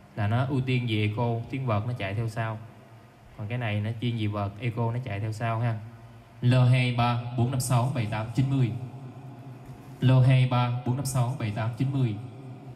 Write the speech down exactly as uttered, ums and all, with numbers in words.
là nó ưu tiên về eco, tiếng vợt nó chạy theo sau. Còn cái này nó chuyên về vợt, eco nó chạy theo sau ha. L hai ba bốn năm sáu bảy tám chín mươi. L hai ba bốn năm sáu bảy tám chín mươi.